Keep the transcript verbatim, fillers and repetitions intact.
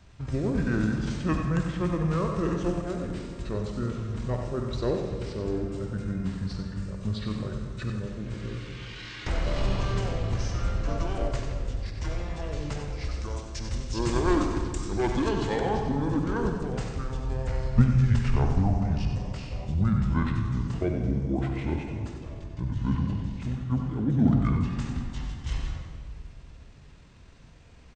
The point is to make sure that America is okay. John's been not quite himself, so I think maybe he's thinking that Mister might turn him up a little bit. Hey, how about this, huh? Do it again. They each have their reasons. We envisioned it probably more successful individually, so yeah, we'll do it again.